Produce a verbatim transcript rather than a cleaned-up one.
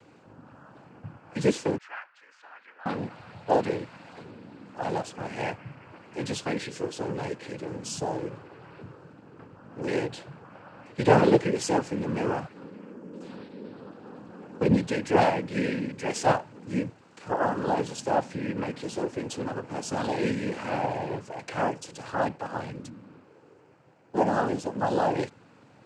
It is so tragic, body. I lost my head. It just makes you feel so naked and so weird. You don't look at yourself in the mirror. When you do drag, you dress up, you put on loads of stuff, you make yourself into another personality, you have a character to hide behind. When I was at my lowest,